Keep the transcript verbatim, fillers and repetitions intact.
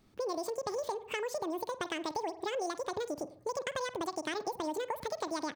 निर्देशन की पहली फिल्म खामोशी द म्यूजिकल पर काम करते हुए रामलीला की कल्पना की थी, लेकिन अपर्याप्त बजट के कारण इस परियोजना को स्थगित कर दिया गया।